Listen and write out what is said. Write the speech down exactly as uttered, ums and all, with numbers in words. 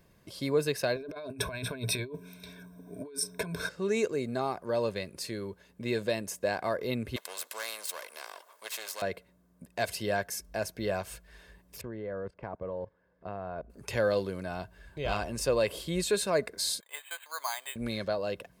he was excited about in twenty twenty-two was completely not relevant to the events that are in people's brains right now, which is like F T X, S B F, Three Arrows Capital, uh, Terra Luna. Yeah. Uh, and so, like, he's just, like, it just reminded me about, like,